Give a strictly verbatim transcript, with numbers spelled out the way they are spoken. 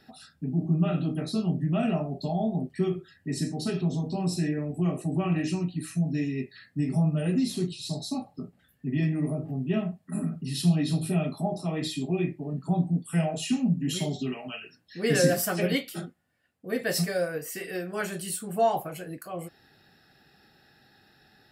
Et beaucoup de mal, de personnes ont du mal à entendre que, et c'est pour ça que de temps en temps, c'est, on voit, faut voir les gens qui font des, des grandes maladies, ceux qui s'en sortent, eh bien, ils nous le racontent bien. Ils, sont, ils ont fait un grand travail sur eux et pour une grande compréhension du oui. sens de leur maladie. Oui, la, la symbolique. Oui, parce que c'est, euh, moi je dis souvent, enfin, je, quand je